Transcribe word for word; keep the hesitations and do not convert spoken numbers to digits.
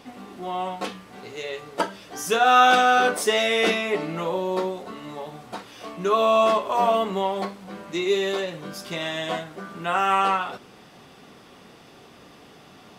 hesitate no more, no more. This cannot